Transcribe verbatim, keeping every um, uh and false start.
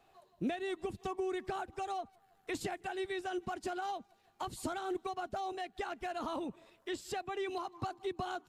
मेरी गुफ्तगू रिकॉर्ड करो, इसे टेलीविजन पर चलाओ, अफसरान को बताओ मैं क्या कह रहा हूं। इससे बड़ी मोहब्बत की बात